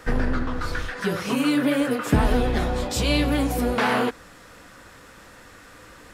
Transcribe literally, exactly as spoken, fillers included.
You're hearing the crowd, cheering for life.